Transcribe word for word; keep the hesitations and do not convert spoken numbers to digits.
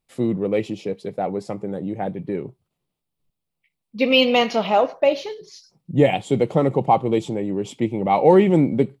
food relationships if that was something that you had to do. Do you mean mental health patients? Yeah, so the clinical population that you were speaking about, or even the